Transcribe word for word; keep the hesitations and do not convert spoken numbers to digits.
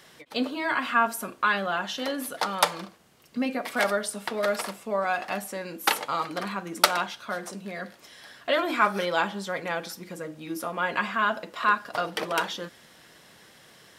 In here I have some eyelashes, um, Makeup Forever, Sephora, Sephora, Essence, um, then I have these lash cards in here. I don't really have many lashes right now just because I've used all mine. I have a pack of the lashes.